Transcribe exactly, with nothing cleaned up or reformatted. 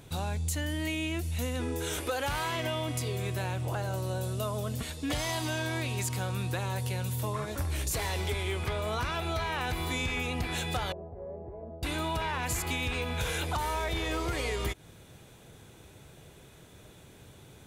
Hard to leave him, but I don't do that well alone. Memories come back and forth. San Gabriel, I'm laughing, fine to asking, are you really?